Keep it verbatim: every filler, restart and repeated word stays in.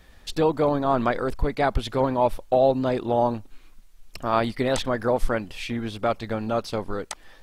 Still going on. My earthquake app was going off all night long. Uh, you can ask my girlfriend. She was about to go nuts over it.